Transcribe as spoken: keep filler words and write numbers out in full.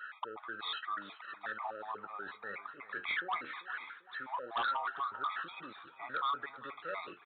to allow the team not to decay.